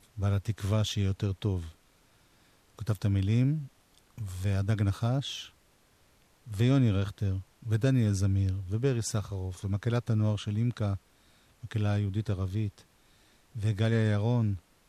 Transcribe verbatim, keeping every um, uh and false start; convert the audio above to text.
בעל התקווה שיהיה יותר טוב. הוא כתב את המילים, והדג נחש, ויוני רכטר, ודניאל זמיר, וברי סחרוף, ומקהלת הנוער של אימקה, מקהלה יהודית ערבית, וגליה ירון,